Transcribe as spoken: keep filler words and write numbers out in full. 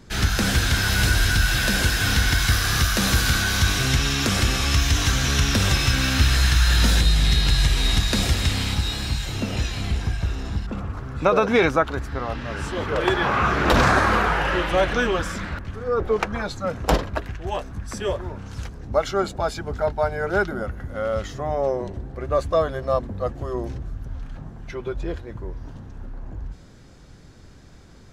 Надо дверь закрыть сперва. Все, проверим. Тут закрылось. Да, тут место. Вот, все. Большое спасибо компании Redwerk, что предоставили нам такую чудо-технику.